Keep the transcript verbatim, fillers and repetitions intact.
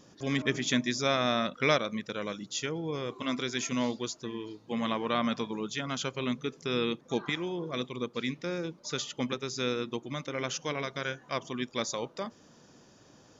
Vom eficientiza clar admiterea la liceu. Până în treizeci și unu august vom elabora metodologia în așa fel încât copilul, alături de părinte, să-și completeze documentele la școala la care a absolvit clasa a opta.